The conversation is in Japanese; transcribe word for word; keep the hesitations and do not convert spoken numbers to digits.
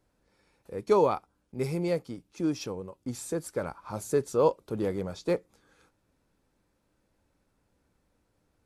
え今日はネヘミヤ記きゅう章のいち節からはち節を取り上げまして